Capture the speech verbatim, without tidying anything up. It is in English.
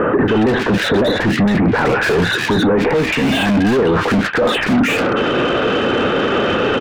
is a list of selected movie palaces with location and year of construction.